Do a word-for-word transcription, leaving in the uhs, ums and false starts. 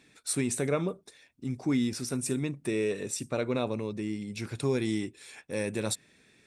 su Instagram, in cui sostanzialmente si paragonavano dei giocatori eh, della